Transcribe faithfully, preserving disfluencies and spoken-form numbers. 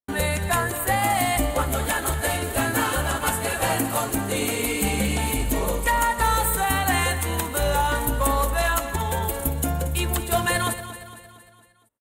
Me cansé cuando ya no tenga nada más que ver contigo. Ya no seré tu blanco de amor y mucho menos